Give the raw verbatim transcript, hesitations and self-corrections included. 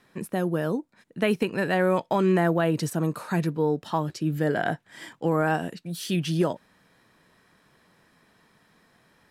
their will. They think that they're on their way to some incredible party villa or a huge yacht.